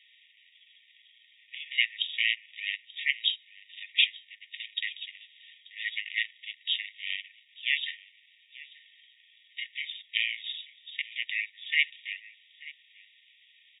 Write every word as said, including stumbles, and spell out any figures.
This is similar to the same thing.